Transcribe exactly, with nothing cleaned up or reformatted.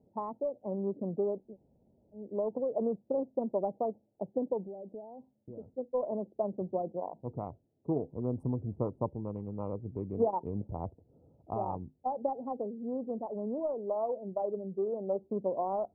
packet, and you can do it locally. I mean, it's so simple. That's like a simple blood draw. Yeah. It's a simple, inexpensive blood draw. Okay, cool. And then someone can start supplementing, and that has a big in- yeah. impact. Um, yeah, that, that has a huge impact. When you are low in vitamin D, and most people are,